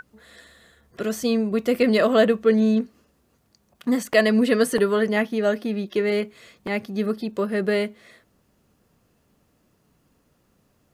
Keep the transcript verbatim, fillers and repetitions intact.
Prosím, buďte ke mně ohleduplní. Dneska nemůžeme si dovolit nějaký velký výkyvy, nějaký divoký pohyby.